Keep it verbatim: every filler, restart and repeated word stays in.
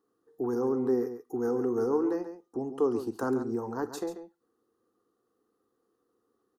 w w w punto digital guion h